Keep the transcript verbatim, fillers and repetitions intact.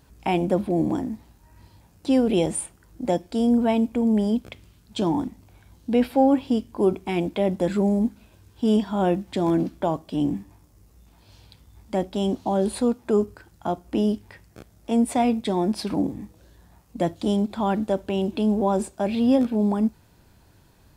and the woman. Curious, the king went to meet John. Before he could enter the room, he heard John talking. The king also took a peek inside John's room. The king thought the painting was a real woman